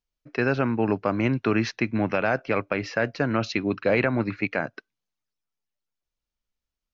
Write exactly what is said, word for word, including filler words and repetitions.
Té desenvolupament turístic moderat i el paisatge no ha sigut gaire modificat.